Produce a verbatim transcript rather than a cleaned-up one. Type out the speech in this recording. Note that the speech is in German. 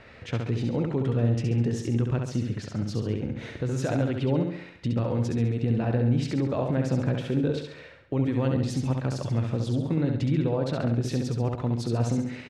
wirtschaftlichen und kulturellen Themen des Indo-Pazifiks anzuregen. Das ist ja eine Region, die bei uns in den Medien leider nicht genug Aufmerksamkeit findet. Und wir wollen in diesem Podcast auch mal versuchen, die Leute ein bisschen zu Wort kommen zu lassen,